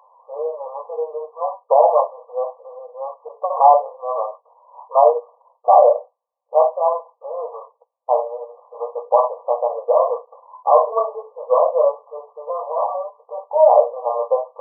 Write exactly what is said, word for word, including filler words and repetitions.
muita gente não toma as previsões que tomadas, né? Mas, cara, nós temos sim, às vezes, que você possa estar carregando, algumas decisões elas precisam realmente ter coragem, na verdade.